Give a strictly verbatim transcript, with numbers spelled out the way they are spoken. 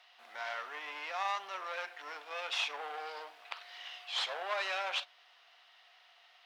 Mary on the Red River shore, so I asked